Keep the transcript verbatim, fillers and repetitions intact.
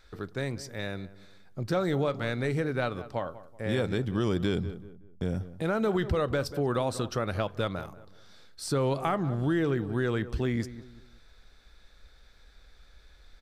different things. And I'm telling you what, man, they hit it out of the park. And, yeah, they really did. Yeah. And I know we put our best forward also trying to help them out. So I'm really, really pleased.